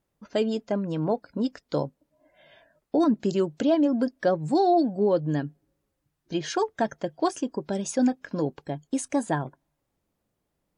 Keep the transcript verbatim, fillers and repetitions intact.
алфавитом не мог никто. Он переупрямил бы кого угодно. Пришел как-то к ослику поросенок Кнопка и сказал: